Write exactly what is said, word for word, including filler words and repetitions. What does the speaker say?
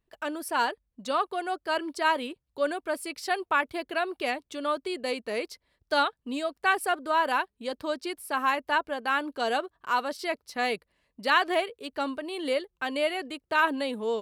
अनुसार जँ कोनो कर्मचारी कोनो प्रशिक्षण पाठ्यक्रमकेँ चुनौती दैत अछि तँ नियोक्तासब द्वारा यथोचित सहायता प्रदान करब आवश्यक छैक जाधरि ई कम्पनी लेल अनेरे दिकताह नहि हो।